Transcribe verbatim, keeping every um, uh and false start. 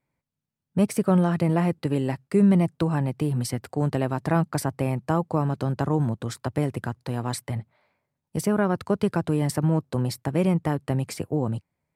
Meksikonlahden lähettyvillä kymmenet tuhannet ihmiset kuuntelevat rankkasateen taukoamatonta rummutusta peltikattoja vasten ja seuraavat kotikatujensa muuttumista veden täyttämiksi uomiksi.